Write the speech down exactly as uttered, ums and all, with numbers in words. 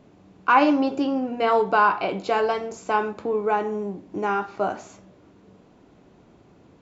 I am meeting Melba at Jalan Sampurna first